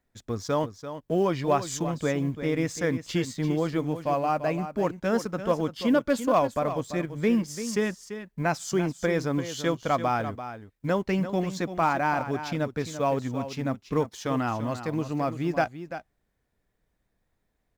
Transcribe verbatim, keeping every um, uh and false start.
expansão. Hoje o assunto é interessantíssimo. Hoje eu vou falar da importância da tua rotina pessoal para você vencer na sua empresa, no seu trabalho. Não tem como separar rotina pessoal de rotina profissional. Nós temos uma vida